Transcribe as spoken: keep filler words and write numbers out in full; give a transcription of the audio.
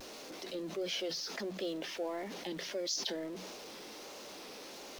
in Bush's campaign for and first term,